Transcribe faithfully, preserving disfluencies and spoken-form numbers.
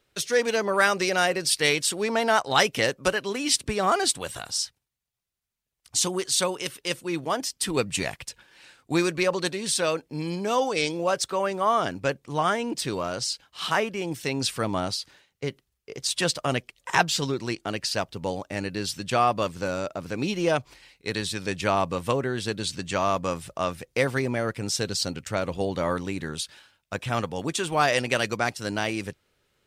Distribute them around the United States. We may not like it, but at least be honest with us. So, we, so if, if we want to object, we would be able to do so knowing what's going on. But lying to us, hiding things from us, it it's just un- absolutely unacceptable. And it is the job of the of the media. It is the job of voters. It is the job of, of every American citizen to try to hold our leaders accountable, which is why, and again, I go back to the naivety